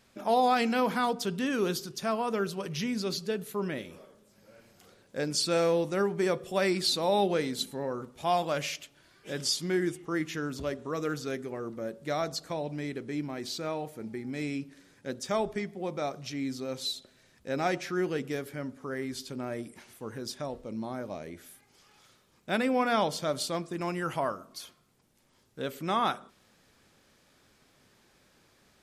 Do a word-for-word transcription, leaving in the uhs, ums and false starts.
All I know how to do is to tell others what Jesus did for me. And so there will be a place always for polished and smooth preachers like Brother Ziegler, but God's called me to be myself and be me and tell people about Jesus, and I truly give him praise tonight for his help in my life. Anyone else have something on your heart? If not,